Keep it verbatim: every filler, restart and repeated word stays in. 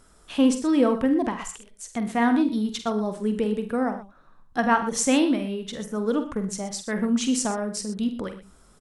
hastily opened the baskets, and found in each a lovely baby girl, about the same age as the little princess for whom she sorrowed so deeply.